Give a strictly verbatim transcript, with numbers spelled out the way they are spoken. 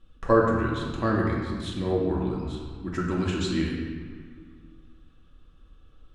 partridges and ptarmigans and snow whirlwinds, which are delicious eating.